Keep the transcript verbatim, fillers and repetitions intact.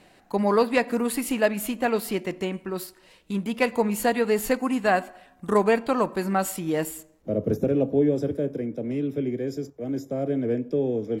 como los viacrucis y la visita a los siete templos, indica el comisario de seguridad Roberto López Macías. Para prestar el apoyo a cerca de treinta mil feligreses que van a estar en eventos religiosos